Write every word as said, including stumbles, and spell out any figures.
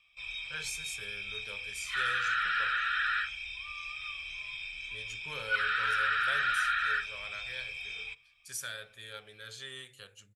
Ouais, je sais, c'est l'odeur des sièges et tout, quoi. Mais du coup, euh, dans un van, si t'es genre à l'arrière et que tu sais, ça a été aménagé, qu'il y a du